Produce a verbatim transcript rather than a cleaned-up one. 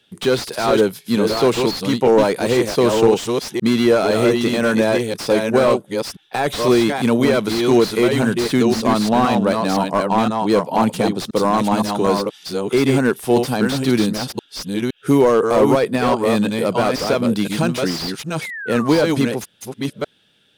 just out of, you know, social, people like, I hate social media, I hate the internet. It's like, well, actually, you know, we have a school with eight hundred students online right now. Our on, we have on-campus, but our online school has eight hundred full-time students who are uh, right now in about seventy countries. And we have people